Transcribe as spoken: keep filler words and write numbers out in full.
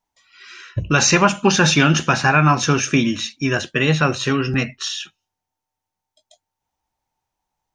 Les seves possessions passaren als seus fills i després als seus néts.